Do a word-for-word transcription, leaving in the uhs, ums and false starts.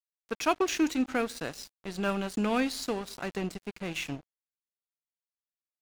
The troubleshooting process is known as noise source identification.